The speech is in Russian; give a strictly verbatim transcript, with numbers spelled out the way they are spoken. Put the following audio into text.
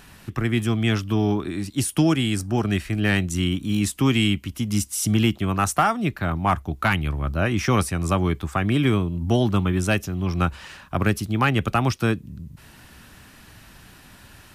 проведем между историей сборной Финляндии и историей пятидесятисемилетнего наставника Марку Канерва, да, еще раз я назову эту фамилию, болдом обязательно нужно обратить внимание, потому что